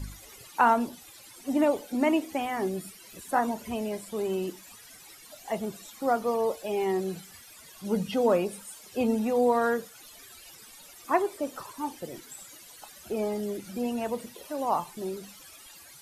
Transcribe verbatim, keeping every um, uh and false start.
Um, you know, many fans simultaneously, I think, struggle and rejoice in your, I would say, confidence in being able to kill off. I mean,